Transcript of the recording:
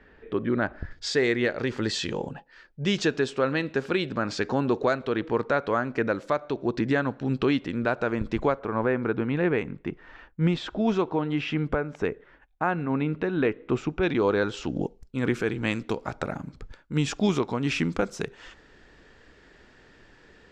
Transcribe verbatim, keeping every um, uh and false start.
di una seria riflessione. Dice testualmente Friedman, secondo quanto riportato anche dal Fatto Quotidiano punto it in data ventiquattro novembre duemilaventi, mi scuso con gli scimpanzé, hanno un intelletto superiore al suo, in riferimento a Trump. Mi scuso con gli scimpanzé.